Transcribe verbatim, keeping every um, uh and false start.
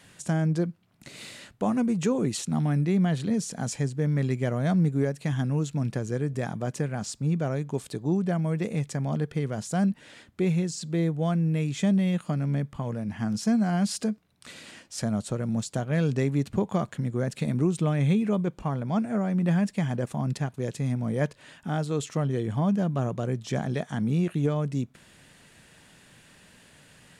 هستند. بارنابی جویس نماینده مجلس از حزب ملیگرایان میگوید که هنوز منتظر دعوت رسمی برای گفتگو در مورد احتمال پیوستن به حزب وان نیشن خانم پاولن هانسن است. سناتور مستقل دیوید پوکاک میگوید که امروز لایحه‌ای را به پارلمان ارائه می‌دهد که هدف آن تقویت حمایت از استرالیایی‌ها در برابر جعل عمیق یا دیپ